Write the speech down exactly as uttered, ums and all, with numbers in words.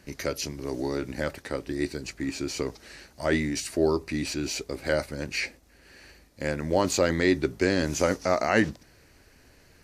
It cuts into the wood and have to cut the eighth inch pieces. So I used four pieces of half inch. And once I made the bends, I, I, I